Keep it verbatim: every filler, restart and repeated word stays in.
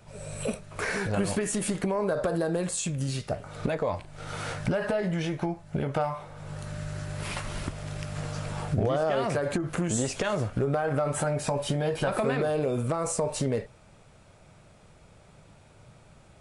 Plus spécifiquement, n'a pas de lamelle subdigitale. D'accord. La taille du gecko léopard. Ouais, avec la queue plus. dix quinze. Le mâle vingt-cinq centimètres, la ah, femelle vingt centimètres.